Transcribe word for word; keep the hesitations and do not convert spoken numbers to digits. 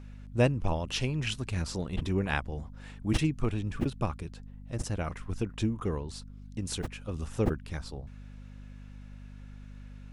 Then Paul changed the castle into an apple, which he put into his pocket, and set out with the two girls in search of the third castle.